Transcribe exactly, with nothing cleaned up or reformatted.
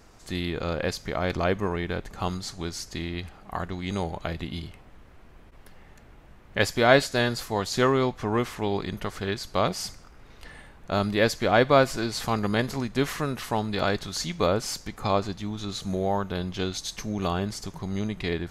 the uh, S P I library that comes with the Arduino I D E. S P I stands for Serial Peripheral Interface Bus. Um, the S P I bus is fundamentally different from the I two C bus because it uses more than just two lines to communicate